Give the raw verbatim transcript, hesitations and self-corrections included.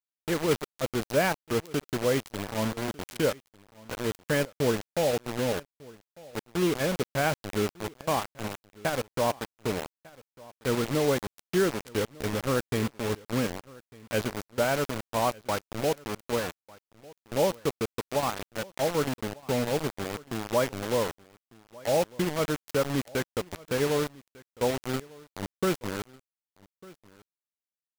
It was a disastrous situation on board the ship that was transporting Paul to Rome. The crew and the passengers were caught in a catastrophic storm. There was no way to steer the ship in the hurricane-force wind, as it was battered and tossed by tumultuous waves. Most of the supplies had already been thrown overboard to lighten the load. All two hundred seventy-six of the sailors, soldiers, and prisoners